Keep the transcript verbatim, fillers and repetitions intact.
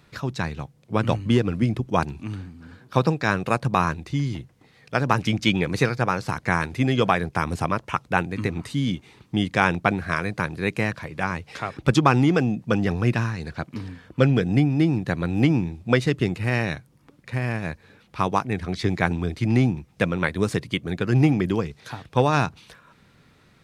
เข้าใจหรอกว่าดอกเบี้ยมันวิ่งทุกวันเขาต้องการรัฐบาลที่รัฐบาลจริงๆเนี่ยไม่ใช่รัฐบาลรักษาการที่นโยบายต่างๆมันสามารถผลักดันได้เต็มที่มีการปัญหาต่างๆจะได้แก้ไขได้ปัจจุบันนี้มันมันยังไม่ได้นะครับมันเหมือนนิ่งๆแต่มันนิ่งไม่ใช่เพียงแค่แค่ภาวะในทางเชิงการเมืองที่นิ่งแต่มันหมายถึงว่าเศรษฐกิจมันก็ต้องนิ่งไปด้วยเพราะว่า